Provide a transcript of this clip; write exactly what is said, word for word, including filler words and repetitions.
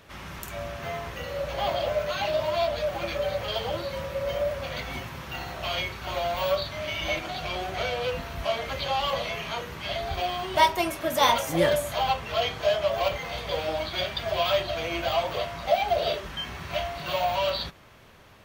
That thing's possessed. Yes.